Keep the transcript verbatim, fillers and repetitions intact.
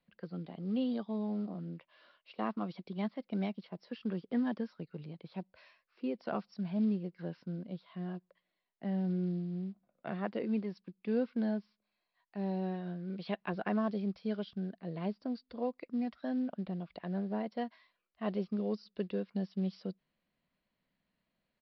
mit gesunder Ernährung und Schlafen. Aber ich habe die ganze Zeit gemerkt, ich war zwischendurch immer dysreguliert. Ich habe viel zu oft zum Handy gegriffen. Ich habe ähm, hatte irgendwie dieses Bedürfnis, ähm, ich hab, also einmal hatte ich einen tierischen Leistungsdruck in mir drin und dann auf der anderen Seite hatte ich ein großes Bedürfnis, mich so